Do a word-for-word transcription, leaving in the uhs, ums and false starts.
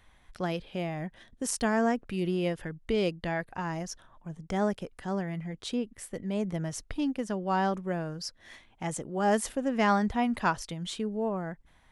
light hair, the star-like beauty of her big dark eyes, or the delicate color in her cheeks that made them as pink as a wild rose, as it was for the Valentine costume she wore.